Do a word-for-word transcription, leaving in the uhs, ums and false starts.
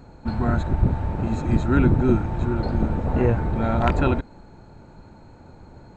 Nebraska. He's he's really good. He's really good. Yeah. And I, I tell a